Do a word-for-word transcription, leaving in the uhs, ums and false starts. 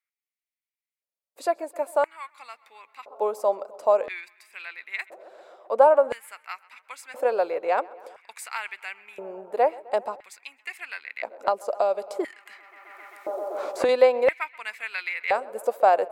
Försäkringskassan har kollat på pappor som tar ut föräldraledighet. Och där har de visat att pappor som är föräldralediga också arbetar mindre än pappor som inte är föräldralediga. Alltså över tid. Så ju längre papporna är föräldralediga, desto färre